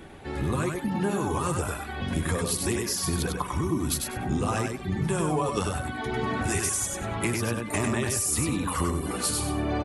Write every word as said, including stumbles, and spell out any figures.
Like no other, because this is a cruise like no other. This is an M S C cruise.